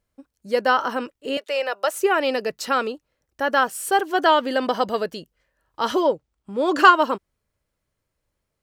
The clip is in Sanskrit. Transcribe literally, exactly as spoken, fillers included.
यदा अहम् एतेन बस्यानेन गच्छामि तदा सर्वदा विलम्बः भवति, अहो मोघावहम्!